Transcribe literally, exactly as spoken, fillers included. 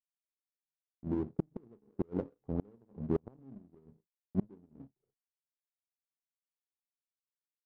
Les photos actuelles sont l'œuvre de Ramon Louet, ni de Louis.